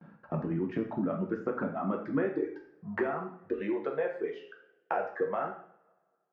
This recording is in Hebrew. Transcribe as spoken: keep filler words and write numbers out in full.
הבריאות של כולנו בסכנה מתמדת, גם בריאות הנפש. עד כמה?